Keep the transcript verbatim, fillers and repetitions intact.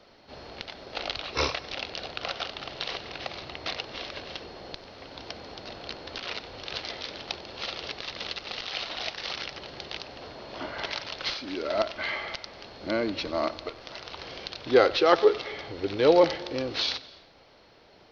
See that? No, you cannot, but you got chocolate, vanilla, and